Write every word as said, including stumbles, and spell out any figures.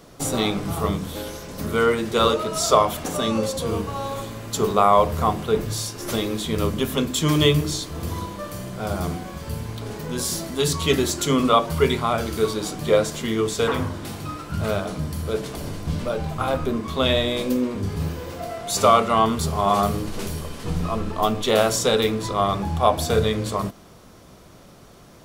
Thing from very delicate, soft things to to loud, complex things. You know, different tunings. Um, this this kit is tuned up pretty high because it's a jazz trio setting. Um, but but I've been playing star drums on on on jazz settings, on pop settings, on